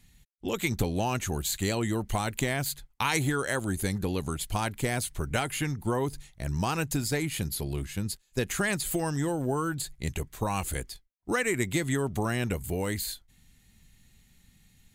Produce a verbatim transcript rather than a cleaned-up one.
Looking to launch or scale your podcast? I Hear Everything delivers podcast production, growth, and monetization solutions that transform your words into profit. Ready to give your brand a voice?